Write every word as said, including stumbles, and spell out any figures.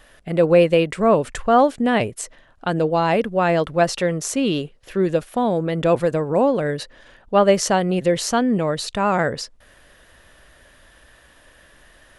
And away they drove twelve nights on the wide, wild western sea, through the foam and over the rollers, while they saw neither sun nor stars.